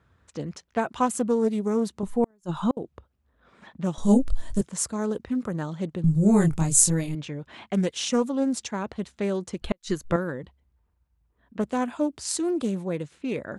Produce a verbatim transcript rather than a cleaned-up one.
That possibility rose before as a hope. The hope that the Scarlet Pimpernel had been warned by Sir Andrew, and that Chauvelin's trap had failed to catch his bird. But that hope soon gave way to fear.